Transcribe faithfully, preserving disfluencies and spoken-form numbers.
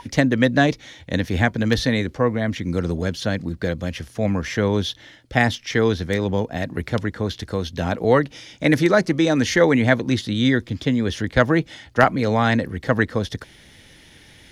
ten to midnight. And if you happen to miss any of the programs, you can go to the website. We've got a bunch of former shows, past shows available at recovery coast to coast dot org. And if you'd like to be on the show and you have at least a year continuous recovery, drop me a line at recovery coast to coast.